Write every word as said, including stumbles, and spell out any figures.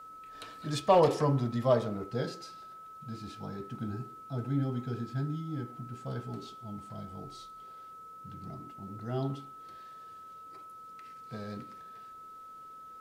It is powered from the device under test. This is why I took an Arduino, because it's handy. I put the five volts on five volts, the ground on ground. And